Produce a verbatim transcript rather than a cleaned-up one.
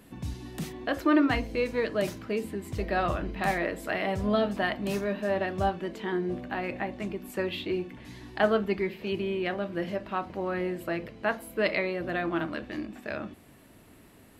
That's one of my favorite like places to go in Paris. I, I love that neighborhood. I love the tenth. I, I think it's so chic. I love the graffiti. I love the hip hop boys. Like, that's the area that I want to live in, so.